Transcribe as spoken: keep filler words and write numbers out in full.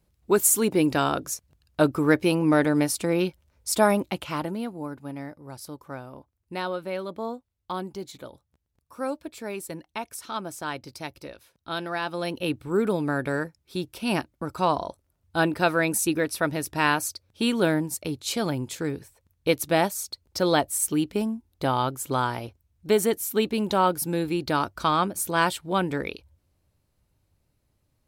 with Sleeping Dogs, a gripping murder mystery starring Academy Award winner Russell Crowe. Now available on digital. Crowe portrays an ex-homicide detective, unraveling a brutal murder he can't recall. Uncovering secrets from his past, he learns a chilling truth. It's best to let sleeping dogs lie. Visit sleeping dogs movie dot com slash Wondery.